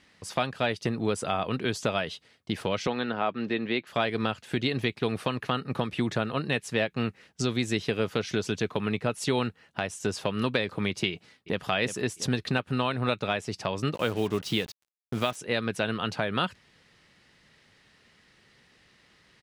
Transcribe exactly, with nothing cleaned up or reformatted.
aus Frankreich, den U S A und Österreich. Die Forschungen haben den Weg freigemacht für die Entwicklung von Quantencomputern und Netzwerken sowie sichere verschlüsselte Kommunikation, heißt es vom Nobelkomitee. Der Preis ist mit knapp neunhundertdreißigtausend Euro dotiert. Was er mit seinem Anteil macht?